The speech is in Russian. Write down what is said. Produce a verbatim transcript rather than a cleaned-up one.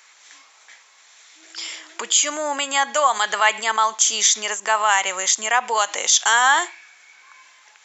Почему у меня дома два дня молчишь, не разговариваешь, не работаешь, а?